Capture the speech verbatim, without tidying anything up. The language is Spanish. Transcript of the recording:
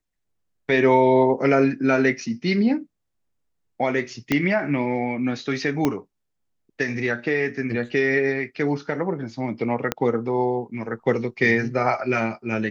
pero la, la lexitimia o alexitimia no, no estoy seguro. Tendría que, tendría que, que buscarlo porque en este momento no recuerdo, no recuerdo qué es Ujú. la, la, la